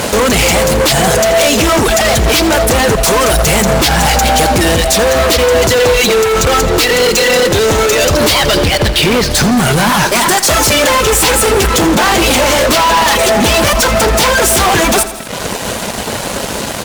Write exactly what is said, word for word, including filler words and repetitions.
너네 해준다 에이유 입맛대로 풀어댄다 혀끝을 조여줘요 그래도 You never get the keys to my life 더 정실하게 상상력 좀 발휘해봐 네가 조금 다른 소리를